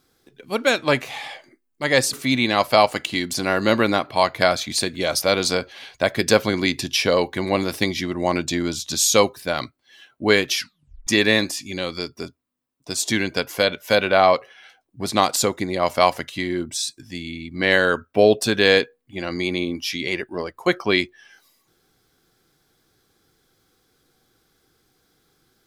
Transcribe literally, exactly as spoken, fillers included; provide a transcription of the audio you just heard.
What about like, like I said, feeding alfalfa cubes? And I remember in that podcast, you said, yes, that is a, that could definitely lead to choke. And one of the things you would want to do is to soak them, which didn't, you know, the, the, the student that fed, fed it out was not soaking the alfalfa cubes. The mare bolted it, you know, meaning she ate it really quickly.